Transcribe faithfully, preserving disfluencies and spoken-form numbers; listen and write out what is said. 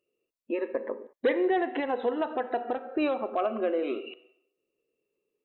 இருக்கட்டும். பெண்களுக்கு என சொல்லப்பட்ட பிரத்யோக பலன்களில்